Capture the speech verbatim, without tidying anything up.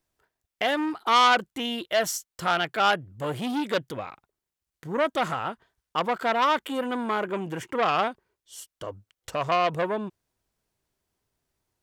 M R ति S स्थानकात् बहिः गत्वा पुरतः अवकराकीर्णं मार्गं दृष्ट्वा स्तब्धः अभवम्।